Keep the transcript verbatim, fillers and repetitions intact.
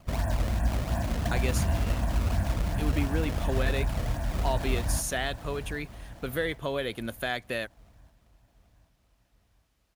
I guess it would be really poetic, albeit sad poetry, but very poetic in the fact that